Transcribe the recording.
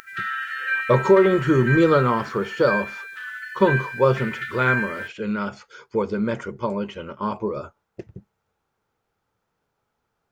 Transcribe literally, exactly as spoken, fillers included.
According to Milanov herself, Kunc wasn't glamorous enough for the Metropolitan Opera.